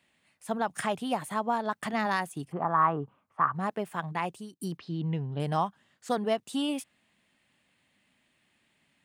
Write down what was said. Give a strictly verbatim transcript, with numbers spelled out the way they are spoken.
สำหรับใครที่อยากทราบว่าลัคนาราศีคืออะไรสามารถไปฟังได้ที่ อี พี หนึ่งเลยเนาะส่วนเว็บที่